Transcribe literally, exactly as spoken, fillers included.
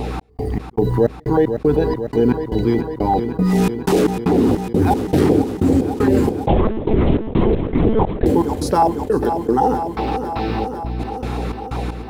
Go great with it, then it will do it all. Stop or not.